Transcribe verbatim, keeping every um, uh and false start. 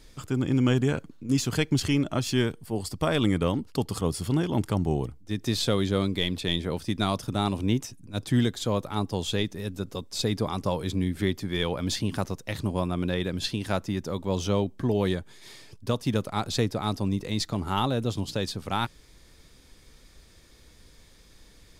In, in de media. Niet zo gek misschien als je volgens de peilingen dan tot de grootste van Nederland kan behoren. Dit is sowieso een gamechanger. Of hij het nou had gedaan of niet. Natuurlijk zal het aantal zet- dat, dat zetelaantal is nu virtueel. En misschien gaat dat echt nog wel naar beneden. En misschien gaat hij het ook wel zo plooien dat hij dat a- zetelaantal niet eens kan halen. Dat is nog steeds een vraag.